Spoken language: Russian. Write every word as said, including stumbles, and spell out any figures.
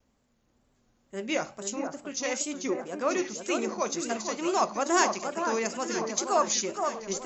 Сбер, почему ты включаешь YouTube? Я говорю, тут ты не хочешь, слишком много квадратиков, которые я смотрю. Ты чего вообще?